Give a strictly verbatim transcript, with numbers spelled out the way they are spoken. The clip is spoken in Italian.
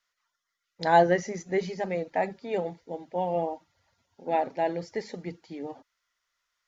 Ah, deci- decisamente, anch'io un, un po', guarda, lo stesso obiettivo.